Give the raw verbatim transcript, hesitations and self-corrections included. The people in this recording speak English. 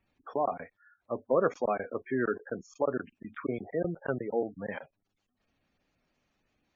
fly, a butterfly appeared and fluttered between him and the old man.